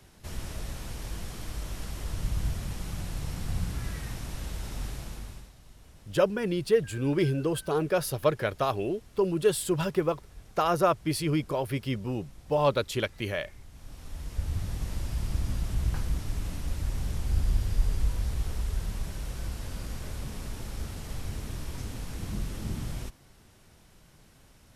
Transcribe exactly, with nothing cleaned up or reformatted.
جب میں نیچے جنوبی ہندوستان کا سفر کرتا ہوں تو مجھے صبح کے وقت تازہ پیسی ہوئی کافی کی بو بہت اچھی لگتی ہے۔